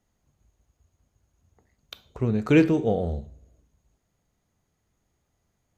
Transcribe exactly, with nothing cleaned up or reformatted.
그러네. 그래도 어, 어.